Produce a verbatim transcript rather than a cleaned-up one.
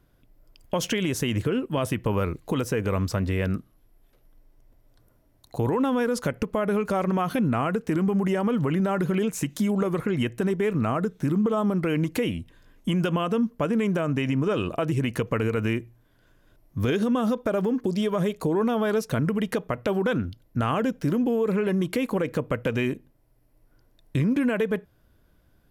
ஆஸ்திரேலிய செய்திகள் வாசிப்பவர் Kulasekaram Sanjayan. Corona virus கட்டுப்பாடுகள் காரணமாக நாடு திரும்ப முடியாமல் வெளிநாடுகளில் சிக்கியுள்ளவர்கள் எத்தனை பேர் நாடு திரும்பலாம் என்ற எண்ணிக்கை இந்த மாதம் பதினைந்தாம் தேதி முதல் அதிகரிக்கப்படுகிறது. வேகமாக பரவும் புதிய வகை கொரோனா வைரஸ் கண்டுபிடிக்கப்பட்டவுடன் நாடு திரும்புபவர்கள் எண்ணிக்கை குறைக்கப்பட்டது. இன்று நடைபெற்ற